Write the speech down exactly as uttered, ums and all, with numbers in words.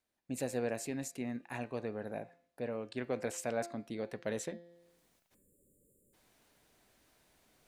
Mis aseveraciones tienen algo de verdad, pero quiero contrastarlas contigo, ¿te parece?